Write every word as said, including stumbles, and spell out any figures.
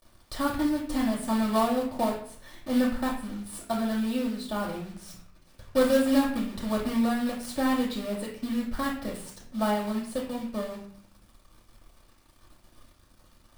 talking of tennis on the royal courts in the presence of an amused audience was as nothing to what he learned of strategy as it can be practiced by a whimsical bull.